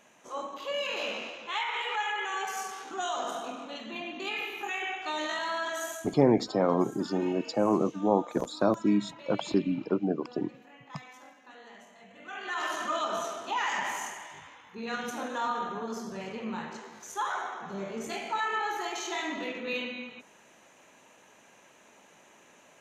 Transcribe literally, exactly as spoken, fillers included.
Okay, everyone knows rose. It will be in different colors. Mechanicstown is in the town of Wallkill, southeast of city of Middleton. Different types of colors. Everyone loves rose. Yes. We also love rose very much. So, there is a conversation between